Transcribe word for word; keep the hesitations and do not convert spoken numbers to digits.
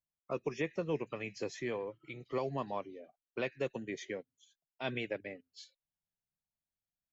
El projecte d'urbanització inclou memòria, plec de condicions, amidaments.